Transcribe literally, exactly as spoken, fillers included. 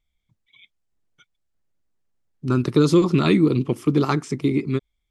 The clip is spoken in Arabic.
ده انت كده سخن، ايوه المفروض العكس كده.